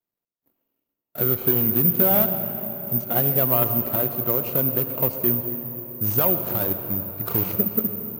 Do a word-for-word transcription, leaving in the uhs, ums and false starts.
Also für den Winter ins einigermaßen kalte Deutschland weg aus dem saukalten Pico.